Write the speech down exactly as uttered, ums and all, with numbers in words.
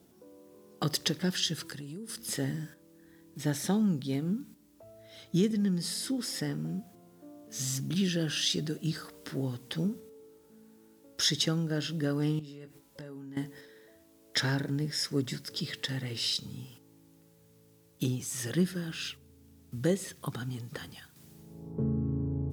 Odczekawszy w kryjówce za sągiem, jednym susem zbliżasz się do ich płotu, przyciągasz gałęzie pełne czarnych, słodziutkich czereśni i zrywasz bez opamiętania.